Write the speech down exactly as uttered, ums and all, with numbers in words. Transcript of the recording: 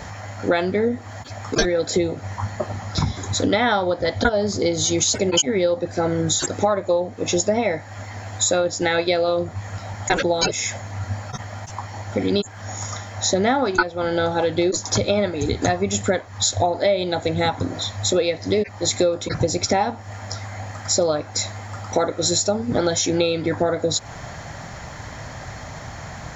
render material two. So now what that does is your second material becomes the particle, which is the hair. So it's now yellow, kind of blondish. Pretty neat. So now what you guys want to know how to do is to animate it. Now if you just press Alt A, nothing happens. So what you have to do is go to Physics tab, select Particle System, unless you named your particles.